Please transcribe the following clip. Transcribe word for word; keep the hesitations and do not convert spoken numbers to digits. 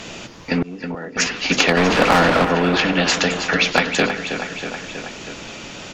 And these words he carried are of illusionistic perspective.